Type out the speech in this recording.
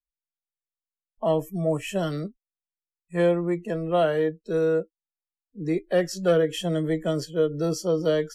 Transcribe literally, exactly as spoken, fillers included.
of motion. Here we can write uh, the x direction. If we consider this as x,